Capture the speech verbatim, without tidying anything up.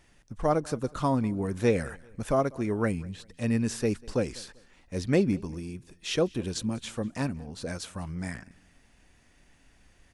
The products of the colony were there, methodically arranged and in a safe place, as may be believed, sheltered as much from animals as from man.